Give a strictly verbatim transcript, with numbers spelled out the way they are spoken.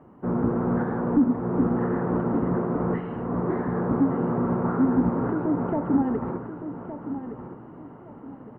Just catch my